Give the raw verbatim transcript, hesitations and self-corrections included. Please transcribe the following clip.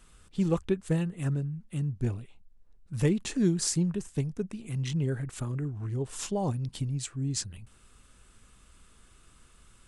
He looked at Van Emmon and Billy. They, too, seemed to think that the engineer had found a real flaw in Kinney's reasoning.